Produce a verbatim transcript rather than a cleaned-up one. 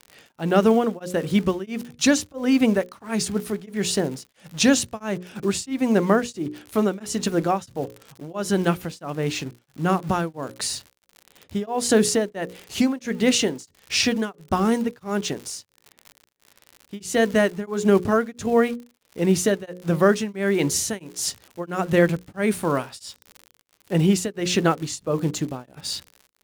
Another one was that he believed, just believing that Christ would forgive your sins, just by receiving the mercy from the message of the gospel was enough for salvation, not by works. He also said that human traditions should not bind the conscience. He said that there was no purgatory, and he said that the Virgin Mary and saints were not there to pray for us. And he said they should not be spoken to by us.